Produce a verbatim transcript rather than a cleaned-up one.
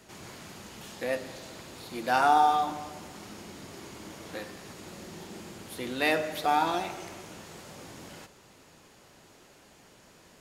Set. Sit down. Set. Sit left side.